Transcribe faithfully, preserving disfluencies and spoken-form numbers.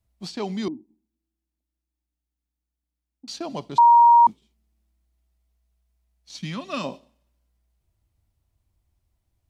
Você é humilde? Você é uma pessoa humilde? Sim ou não?